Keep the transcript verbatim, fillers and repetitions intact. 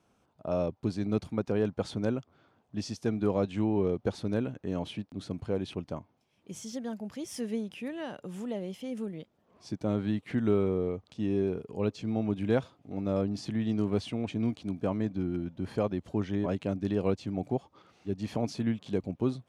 à poser notre matériel personnel, les systèmes de radio euh, personnels, et ensuite nous sommes prêts à aller sur le terrain. Et si j'ai bien compris, ce véhicule, vous l'avez fait évoluer? C'est un véhicule euh, qui est relativement modulaire. On a une cellule innovation chez nous qui nous permet de, de faire des projets avec un délai relativement court. Il y a différentes cellules qui la composent.